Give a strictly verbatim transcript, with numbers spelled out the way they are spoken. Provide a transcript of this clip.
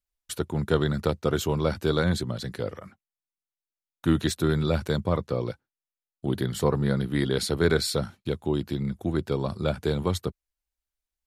kun kävin Tattarisuon lähteellä ensimmäisen kerran. Kyykistyin lähteen partaalle, uitin sormiani viileässä vedessä ja koitin kuvitella lähteen vasta